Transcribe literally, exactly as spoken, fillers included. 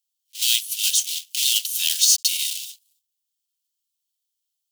She was of blood-fair steel.